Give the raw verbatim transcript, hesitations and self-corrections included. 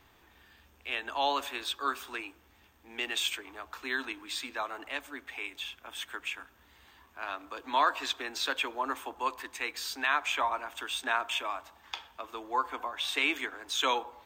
in all of his earthly ministry. Now, clearly, we see that on every page of Scripture. Um, but Mark has been such a wonderful book to take snapshot after snapshot of the work of our Savior. And so